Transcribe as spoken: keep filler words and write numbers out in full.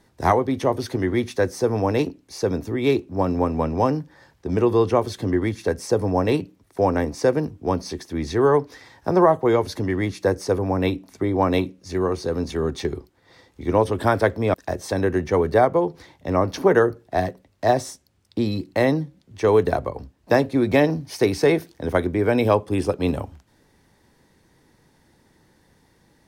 The Howard Beach office can be reached at seven one eight, seven three eight, one one one one. The Middle Village office can be reached at seven one eight, four nine seven, one six three zero. And the Rockaway office can be reached at seven one eight, three one eight, zero seven zero two. You can also contact me at Senator Joe Adabo and on Twitter at S E N Joe Adabo. Thank you again. Stay safe. And if I could be of any help, please let me know.